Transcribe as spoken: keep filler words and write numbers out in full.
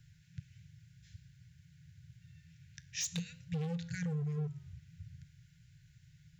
Что пьют коровы?